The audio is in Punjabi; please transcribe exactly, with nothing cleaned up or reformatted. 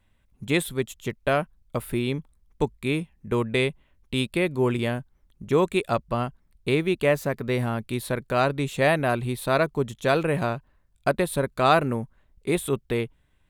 ਜਿਸ ਵਿੱਚ ਚਿੱਟਾ, ਅਫੀਮ, ਭੁੱਕੀ, ਡੋਡੇ, ਟੀਕੇ, ਗੋਲੀਆਂ ਜੋ ਕਿ ਆਪਾਂ ਇਹ ਵੀ ਕਹਿ ਸਕਦੇ ਹਾਂ ਕਿ ਸਰਕਾਰ ਦੀ ਸ਼ੈਅ ਨਾਲ ਹੀ ਸਾਰਾ ਕੁਝ ਚੱਲ ਰਿਹਾ ਅਤੇ ਸਰਕਾਰ ਨੂੰ ਇਸ ਉੱਤੇ